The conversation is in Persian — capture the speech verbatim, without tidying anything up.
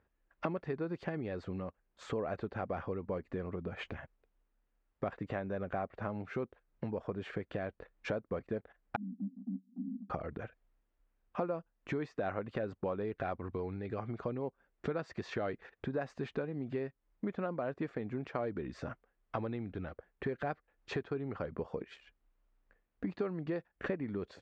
اما تعداد کمی از اونا سرعت و تبحر باگدن رو داشتند. وقتی کندن قبر تموم شد، اون با خودش فکر کرد شاید باگدن کار داره. حالا جویس در حالی که از بالای قبر به اون نگاه میکنه و فلاسک چای تو دستش داره میگه میتونم برات یه فنجون چای بریزم، اما نمیدونم توی قبر چطوری میخوای بخوریش. ویکتور میگه خیلی لطف